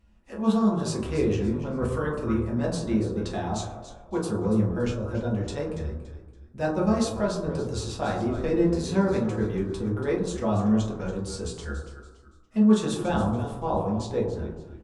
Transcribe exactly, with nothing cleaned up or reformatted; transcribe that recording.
It was on this occasion, when referring to the immensity of the task which Sir William Herschel had undertaken, that the Vice President of the Society paid a deserving tribute to the great astronomer's devoted sister, in which is found the following statement.